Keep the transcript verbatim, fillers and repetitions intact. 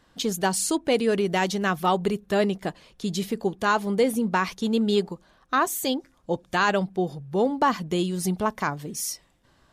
da superioridade naval britânica, que dificultava um desembarque inimigo. Assim, optaram por bombardeios implacáveis.